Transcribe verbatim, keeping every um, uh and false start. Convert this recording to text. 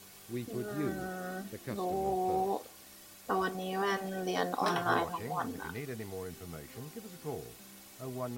We put you, the customer, first. แต่วันนี้แวนเรียนออนไลน์ทั้งวันนะ If you need any more information, give us a call. oh one